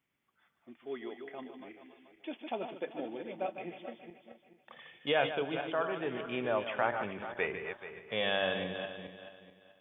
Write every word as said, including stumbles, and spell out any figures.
and for your company. Just tell us a bit more, will you, about the history? Yeah, so we started in the email tracking space, and